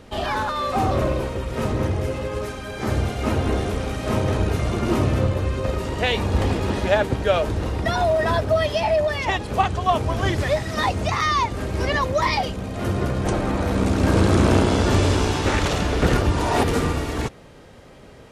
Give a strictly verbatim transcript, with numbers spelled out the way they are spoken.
Hey, you have to go. No, we're not going anywhere. Kids, buckle up. We're leaving. This is my dad. We're gonna wait.